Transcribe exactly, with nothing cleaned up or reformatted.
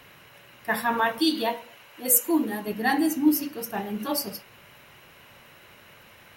Cajamarquilla es cuna de grandes músicos talentosos.